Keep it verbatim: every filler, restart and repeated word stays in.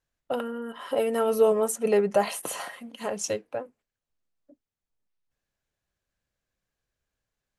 Ah, evin havası olması bile bir dert gerçekten.